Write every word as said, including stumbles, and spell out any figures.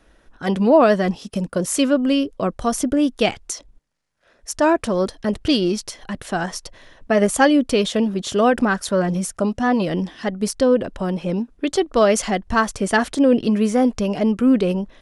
and more than he can conceivably or possibly get. Startled and pleased, at first, by the salutation which Lord Maxwell and his companion had bestowed upon him, Richard Boyce had passed his afternoon in resenting and brooding